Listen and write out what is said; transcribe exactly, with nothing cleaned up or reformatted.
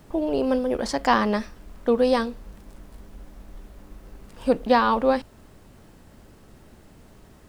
พรุ่งนี้มันมาหยุดราชการนะรู้หรือยังหยุดยาวด้วย